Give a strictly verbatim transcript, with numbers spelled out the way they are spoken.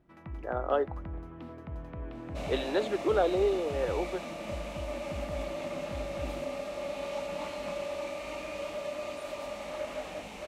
ده ايكون. الناس بتقول عليه اوفر.